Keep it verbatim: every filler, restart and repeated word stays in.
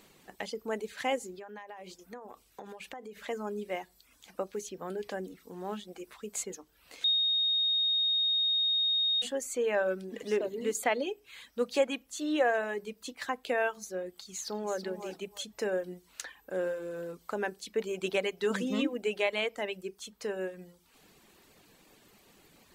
achète-moi des fraises, il y en a là. Je dis non, on mange pas des fraises en hiver, c'est pas possible. En automne, on mange des fruits de saison. Chose c'est euh, le, salé. le salé. Donc il y a des petits euh, des petits crackers euh, qui sont, euh, sont des, ouais. des petites euh, euh, comme un petit peu des, des galettes de riz mm-hmm. ou des galettes avec des petites euh,